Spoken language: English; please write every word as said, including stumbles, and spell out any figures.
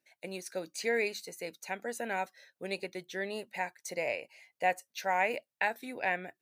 and use code T R H to save ten percent off when you get the Journey pack today. That's try F U M